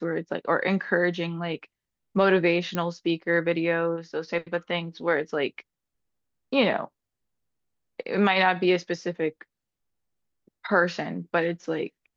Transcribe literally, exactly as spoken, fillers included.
where it's like, or encouraging like motivational speaker videos, those type of things where it's like, you know, it might not be a specific person, but it's like